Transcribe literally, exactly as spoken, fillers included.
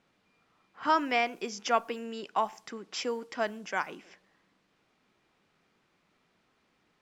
Hermann is dropping me off to Chiltern Drive